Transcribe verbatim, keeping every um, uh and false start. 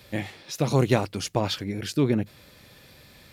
ε, στα χωριά τους Πάσχα και Χριστούγεννα.